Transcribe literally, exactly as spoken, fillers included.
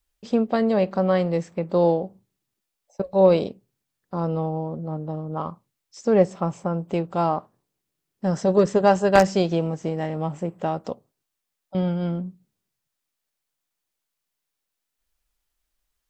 頻繁には行かないんですけど、すごい、あの、なんだろうな、ストレス発散っていうか、なんかすごい清々しい気持ちになります、行った後。うんうん。